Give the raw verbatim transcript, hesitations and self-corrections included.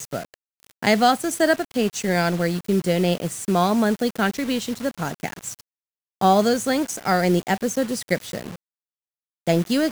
Facebook. I have also set up a Patreon where you can donate a small monthly contribution to the podcast. All those links are in the episode description. Thank you again.